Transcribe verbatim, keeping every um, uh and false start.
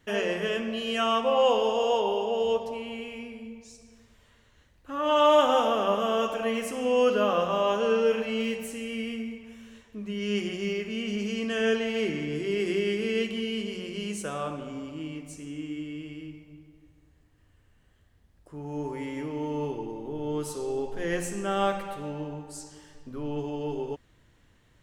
Mia votis, Patris ut alrici, divine legis amici, cuius opes nactus